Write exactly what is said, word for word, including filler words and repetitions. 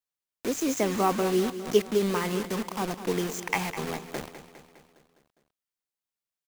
This is a robbery. Give me money, don't call the police. I have a weapon.